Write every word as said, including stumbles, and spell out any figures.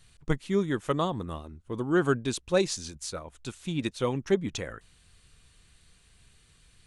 a peculiar phenomenon, for the river displaces itself to feed its own tributary.